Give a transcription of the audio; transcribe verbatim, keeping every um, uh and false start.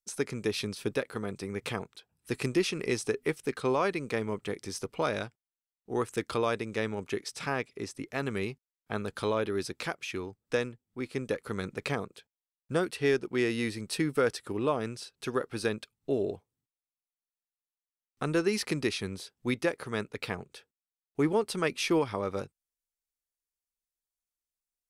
the conditions for decrementing the count. The condition is that if the colliding game object is the player, or if the colliding game object's tag is the enemy and the collider is a capsule, then we can decrement the count. Note here that we are using two vertical lines to represent or. Under these conditions, we decrement the count. We want to make sure, however,